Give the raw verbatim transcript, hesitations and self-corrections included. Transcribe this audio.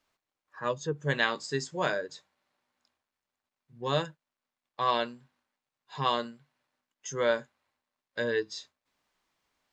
How to pronounce this word? W, un, hun, dr, ed.